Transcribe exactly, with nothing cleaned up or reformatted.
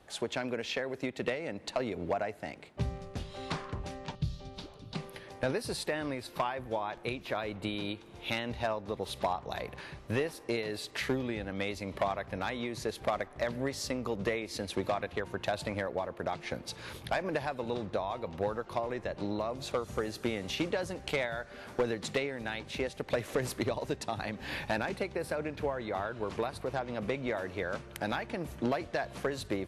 which I'm going to share with you today and tell you what I think. Now this is Stanley's five watt H I D handheld little spotlight. This is truly an amazing product, and I use this product every single day since we got it here for testing here at Water Productions. I happen to have a little dog, a border collie, that loves her frisbee, and she doesn't care whether it's day or night. She has to play frisbee all the time, and I take this out into our yard. We're blessed with having a big yard here, and I can light that frisbee